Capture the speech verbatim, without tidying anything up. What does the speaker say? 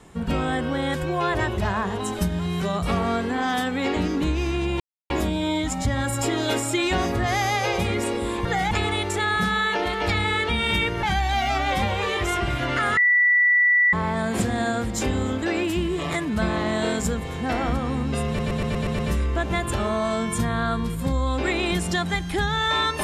Good with what I've got, for all I really need is just to see your face. Anytime and any place. Miles of jewelry and miles of clothes, but that's old tomfoolery stuff that comes